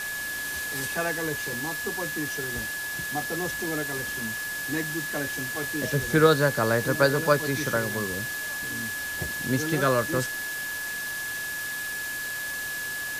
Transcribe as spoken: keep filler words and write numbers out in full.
সেরা কালেকশন মাত্র পঁয়ত্রিশশো টাকা, মাত্র নষ্ট করা কালেকশন, নেকবুট কালেকশন পঁয়ত্রিশশো। এটা ফিরোজা কালার, এটার প্রাইস পঁয়ত্রিশশো টাকা পড়বে। মিষ্টি কালারটা